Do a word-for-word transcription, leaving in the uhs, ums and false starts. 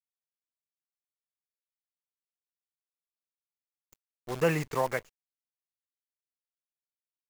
Удали трогать.